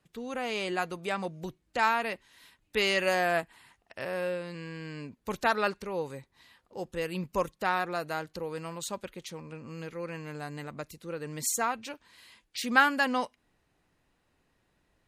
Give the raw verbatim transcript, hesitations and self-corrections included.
e la dobbiamo buttare per eh, portarla altrove o per importarla da altrove, non lo so, perché c'è un, un errore nella, nella battitura del messaggio. Ci mandano